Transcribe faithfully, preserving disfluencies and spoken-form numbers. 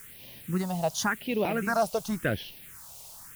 Budeme hrať Shakiru. Ale teraz to čítaš.